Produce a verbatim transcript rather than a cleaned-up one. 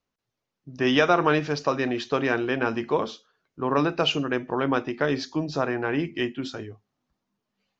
Deiadar manifestaldien historian lehen aldikoz, lurraldetasunaren problematika hizkuntzarenari gehitu zaio.